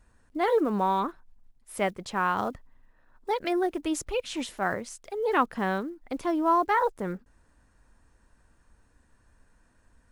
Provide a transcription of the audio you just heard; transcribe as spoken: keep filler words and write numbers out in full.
"No, Mamma," said the child. "Let me look at these pictures first, and then I'll come and tell you all about them."